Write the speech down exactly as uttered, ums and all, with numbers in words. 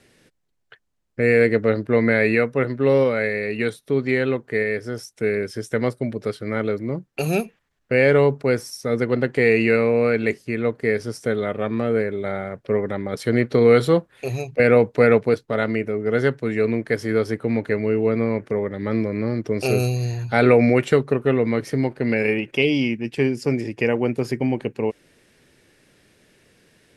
Eh, de que, por ejemplo, me, yo, por ejemplo, eh, yo estudié lo que es este sistemas computacionales, ¿no? Ujú, Pero pues haz de cuenta que yo elegí lo que es este la rama de la programación y todo eso, ujú, pero pero pues para mi desgracia pues yo nunca he sido así como que muy bueno programando, ¿no? Entonces, mm, a lo mucho creo que lo máximo que me dediqué y de hecho eso ni siquiera cuenta así como que